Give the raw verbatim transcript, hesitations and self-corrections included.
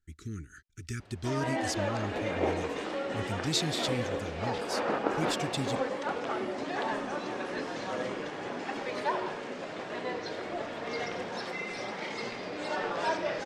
Corner. Adaptability is more important than ever. When conditions change without notice, quick strategic...